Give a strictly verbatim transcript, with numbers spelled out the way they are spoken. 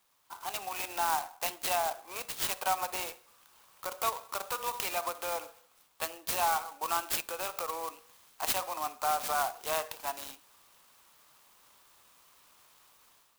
आणि मुलींना त्यांच्या विविध क्षेत्रामध्ये कर्तव्य कर्तृत्व केल्याबद्दल त्यांच्या गुणांची कदर करून अशा गुणवंताचा या ठिकाणी